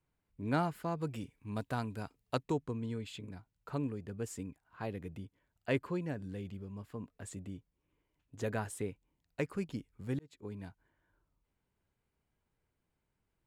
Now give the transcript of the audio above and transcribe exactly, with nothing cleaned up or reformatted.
ꯉꯥ ꯐꯥꯕꯒꯤ ꯃꯇꯥꯡꯗ ꯑꯇꯣꯞꯄ ꯃꯤꯑꯣꯏꯁꯤꯡꯅ ꯈꯪꯂꯣꯏꯗꯕꯁꯤꯡ ꯍꯥꯏꯔꯒꯗꯤ ꯑꯩꯈꯣꯏꯅ ꯂꯩꯔꯤꯕ ꯃꯐꯝ ꯑꯁꯤꯗꯤ ꯖꯒꯥꯁꯦ ꯑꯩꯈꯣꯏꯒꯤ ꯚꯤꯂꯦꯖ ꯑꯣꯏꯅ